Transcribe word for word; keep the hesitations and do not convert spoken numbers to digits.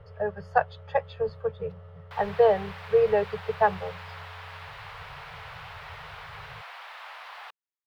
over such treacherous footing, and then reloaded the camels.